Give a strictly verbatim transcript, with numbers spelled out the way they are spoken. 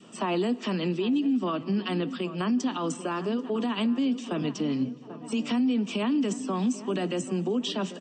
Zeile kann in wenigen Worten eine prägnante Aussage oder ein Bild vermitteln. Sie kann den Kern des Songs oder dessen Botschaft